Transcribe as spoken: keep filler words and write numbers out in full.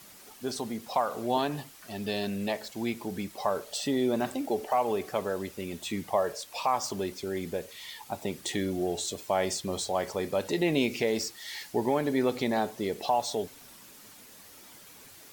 this will be part one, and then next week will be part two. And I think we'll probably cover everything in two parts, possibly three, but I think two will suffice most likely. But in any case, we're going to be looking at the Apostle